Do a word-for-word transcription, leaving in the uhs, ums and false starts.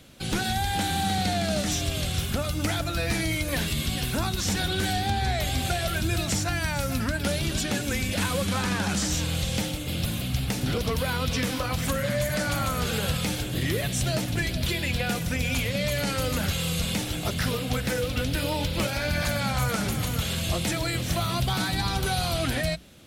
Fast, unraveling, unsettling, very little sand remains in the hourglass. Look around you, my friend, it's the beginning of the end. Could we build a new plan, or do we fall by our own head?